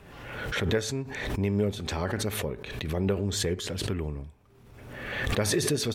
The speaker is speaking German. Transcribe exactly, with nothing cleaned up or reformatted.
Stattdessen nehmen wir uns den Tag als Erfolg, die Wanderung selbst als Belohnung. Das ist es, was